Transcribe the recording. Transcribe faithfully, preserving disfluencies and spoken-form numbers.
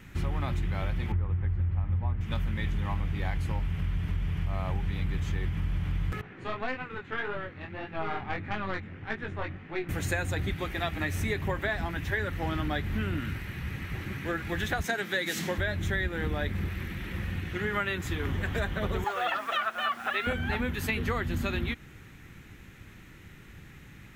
So we're not too bad. I think we'll be able to fix it in time. As long as there's nothing majorly wrong with the axle, uh, we'll be in good shape. So I'm laying under the trailer, and then uh, I kind of like, I just like waiting for stats. So I keep looking up, and I see a Corvette on a trailer pole, and I'm like, hmm. We're, we're just outside of Vegas, Corvette trailer, like, who do we run into? they, moved, they moved to Saint George in southern Utah.